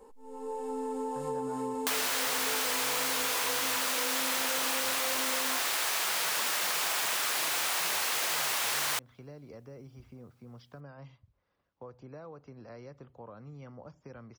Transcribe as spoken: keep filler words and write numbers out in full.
من خلال أدائه في في مجتمعه وتلاوة الآيات القرآنية مؤثرا